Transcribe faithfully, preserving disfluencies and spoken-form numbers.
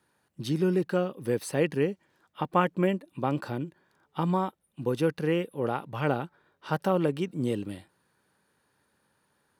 ᱡᱤᱞᱳ ᱞᱮᱠᱟ ᱳᱭᱮᱵᱽᱥᱟᱭᱤᱴ ᱨᱮ ᱮᱯᱟᱨᱴᱢᱮᱱᱴ ᱵᱟᱝᱠᱷᱟᱱ ᱟᱢᱟᱜ ᱵᱟᱡᱮᱴ ᱨᱮ ᱚᱲᱟᱜ ᱵᱷᱟᱲᱟ ᱦᱟᱛᱟᱣ ᱞᱟᱹᱜᱤᱫ ᱧᱮᱞ ᱢᱮ ᱾